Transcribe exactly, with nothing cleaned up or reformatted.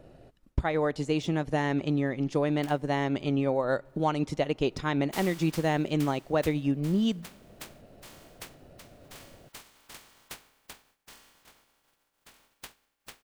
prioritization of them, in your enjoyment of them, in your wanting to dedicate time and energy to them, in like whether you need